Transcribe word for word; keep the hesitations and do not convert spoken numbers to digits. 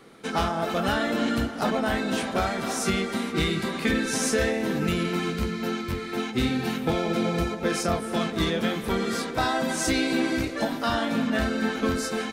Aber nein, aber nein, sprach sie, ich küsse nie. Ich hob es auf von ihrem Fuß, bat sie um einen Kuss.